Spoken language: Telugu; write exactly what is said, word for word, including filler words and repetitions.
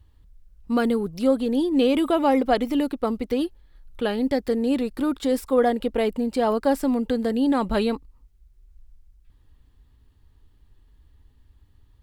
మన ఉద్యోగిని నేరుగా వాళ్ళ పరిధిలోకి పంపితే, క్లయింట్ అతన్ని రిక్రూట్ చేసుకోవడానికి ప్రయత్నించే అవకాశం ఉంటుందని నా భయం.